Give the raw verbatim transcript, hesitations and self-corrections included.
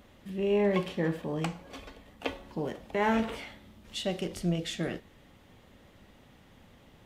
very carefully pull it back, check it to make sure it